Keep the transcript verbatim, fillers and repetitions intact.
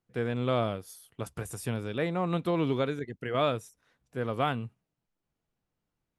te den las, las prestaciones de ley, ¿no? No en todos los lugares de que privadas te las dan.